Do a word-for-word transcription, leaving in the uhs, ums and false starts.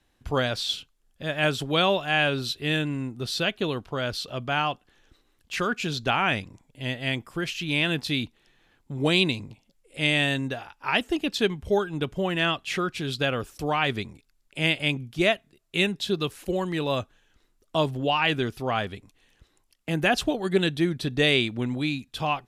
press, as well as in the secular press, about churches dying and, and Christianity waning. And I think it's important to point out churches that are thriving and, and get into the formula of why they're thriving. And that's what we're going to do today when we talk